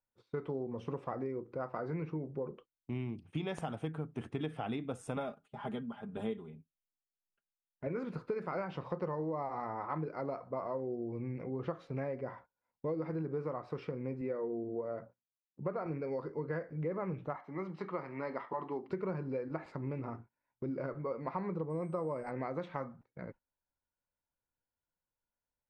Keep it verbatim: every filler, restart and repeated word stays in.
قصته مصروف عليه وبتاع، فعايزين نشوف برضه. امم في ناس على فكره بتختلف عليه، بس انا في حاجات بحبها له يعني. الناس بتختلف عليه عشان خاطر هو عامل قلق بقى و- وشخص ناجح، هو الوحيد اللي بيظهر على السوشيال ميديا و- وبدأ من وجا- جايبها من تحت. الناس بتكره الناجح برضه وبتكره اللي اللي أحسن منها. وال- محمد رمضان ده هو يعني ما أذاش حد يعني.